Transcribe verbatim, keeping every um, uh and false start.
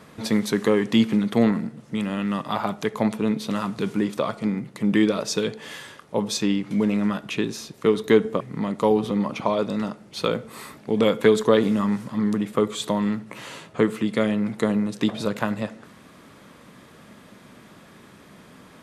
To go deep in the tournament, you know, and I have the confidence and I have the belief that I can can do that. So obviously winning a match is feels good, but my goals are much higher than that. So although it feels great, you know, I'm I'm really focused on hopefully going going as deep as I can here.